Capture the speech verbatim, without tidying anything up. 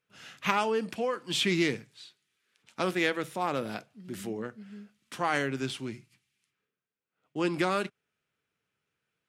how important she is. I don't think I ever thought of that before mm-hmm. prior to this week. When God